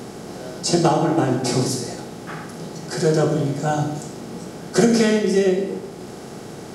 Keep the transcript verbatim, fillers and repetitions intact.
제 마음을 많이 비웠어요. 그러다 보니까 그렇게 이제